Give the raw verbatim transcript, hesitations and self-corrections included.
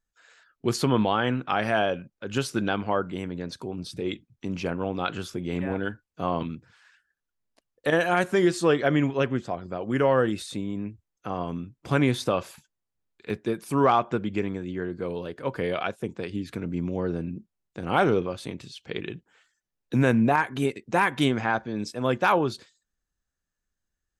With some of mine, I had just the Nembhard game against Golden State in general, not just the game yeah. winner. Um, and I think it's like, I mean, like we've talked about, we'd already seen um, plenty of stuff it, it, throughout the beginning of the year to go like, okay, I think that he's going to be more than than either of us anticipated. And then that game, that game happens, and like that was